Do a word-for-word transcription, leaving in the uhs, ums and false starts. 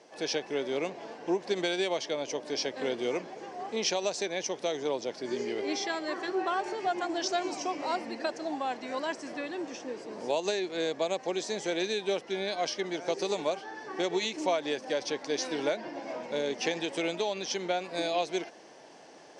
Teşekkür ediyorum. Brooklyn Belediye Başkanı'na çok teşekkür evet. ediyorum. İnşallah seneye çok daha güzel olacak dediğim gibi. İnşallah efendim. Bazı vatandaşlarımız çok az bir katılım var diyorlar. Siz de öyle mi düşünüyorsunuz? Vallahi e, bana polisin söylediği dört bini aşkın bir katılım var. Ve bu ilk faaliyet gerçekleştirilen e, kendi türünde. Onun için ben e, az bir